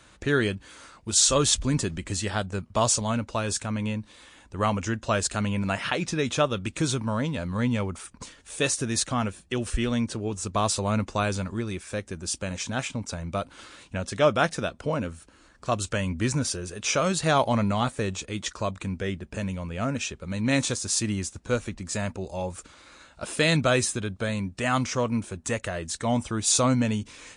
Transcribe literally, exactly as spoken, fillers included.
period was so splintered because you had the Barcelona players coming in, the Real Madrid players coming in, and they hated each other because of Mourinho. Mourinho would f- fester this kind of ill feeling towards the Barcelona players, and it really affected the Spanish national team. But, you know, to go back to that point of clubs being businesses, it shows how on a knife edge each club can be depending on the ownership. I mean, Manchester City is the perfect example of a fan base that had been downtrodden for decades, gone through so many